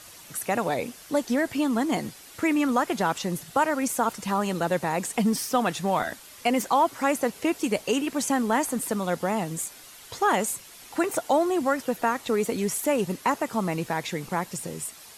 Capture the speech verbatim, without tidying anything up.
getaway, like European linen, premium luggage options, buttery soft Italian leather bags, and so much more. And is all priced at fifty to eighty percent less than similar brands. Plus, Quince only works with factories that use safe and ethical manufacturing practices.